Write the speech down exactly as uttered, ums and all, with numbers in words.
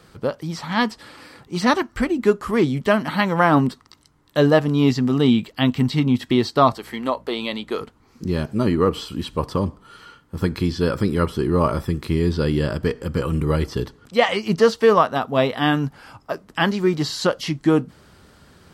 But he's had he's had a pretty good career. You don't hang around eleven years in the league and continue to be a starter through not being any good. Yeah, no, you're absolutely spot on. I think he's. Uh, I think you're absolutely right. I think he is a uh, a bit a bit underrated. Yeah, it, it does feel like that way. And uh, Andy Reid is such a good